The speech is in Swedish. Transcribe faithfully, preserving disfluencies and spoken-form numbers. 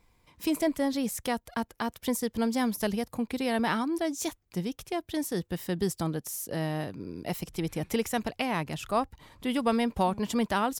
Finns det inte en risk att, att, att principen om jämställdhet konkurrerar med andra jätteviktiga principer för biståndets eh, effektivitet? Till exempel ägarskap. Du jobbar med en partner som inte alls